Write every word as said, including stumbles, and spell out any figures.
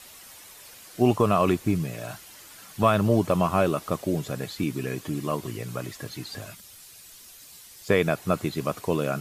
Ulkona oli pimeää. Vain muutama hailakka kuunsäde siivilöityi lautojen välistä sisään. Seinät natisivat kolean